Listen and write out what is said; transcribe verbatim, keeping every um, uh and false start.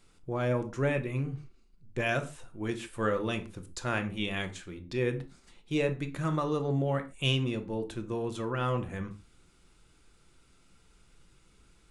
While dreading death, which for a length of time he actually did, he had become a little more amiable to those around him.